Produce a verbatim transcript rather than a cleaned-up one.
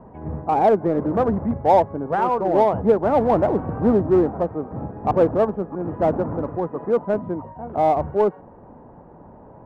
Uh, out of Xanadu. Remember, he beat Boston in round one. Yeah, round one. That was really, really impressive play. So ever since then, this guy's definitely been a force. So field tension, uh, a force